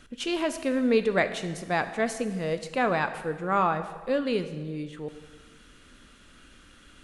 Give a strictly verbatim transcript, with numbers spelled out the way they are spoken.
but she has given me directions about dressing her to go out for a drive earlier than usual.